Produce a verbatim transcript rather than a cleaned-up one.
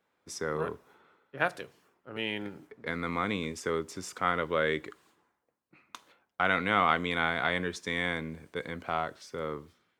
Right. So, You have to. I mean, and the money. So it's just kind of like, I don't know. I mean, I, I understand the impacts of